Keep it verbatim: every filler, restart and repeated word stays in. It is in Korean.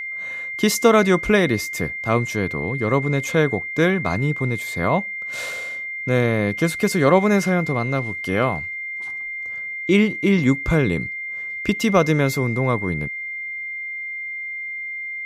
키스 더 라디오 플레이리스트, 다음 주에도 여러분의 최애곡들 많이 보내주세요. 네, 계속해서 여러분의 사연 더 만나볼게요. 일일육팔 님, 피티 받으면서 운동하고 있는